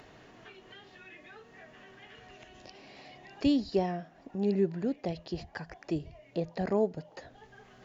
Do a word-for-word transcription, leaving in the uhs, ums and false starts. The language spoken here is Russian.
ты я не люблю таких как ты это робот